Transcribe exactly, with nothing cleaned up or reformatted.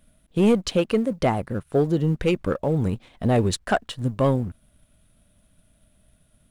He had taken the dagger, folded in paper only, and I was cut to the bone.